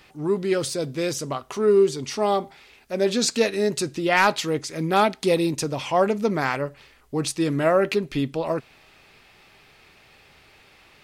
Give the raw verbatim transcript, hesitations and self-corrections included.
Rubio said this about Cruz and Trump, and they're just getting into theatrics and not getting to the heart of the matter, which the American people are.